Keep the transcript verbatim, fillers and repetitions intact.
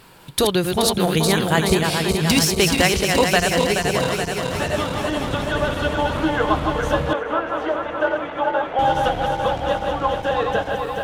Tour de France n'ont rien raté du spectacle au bassin des coureurs.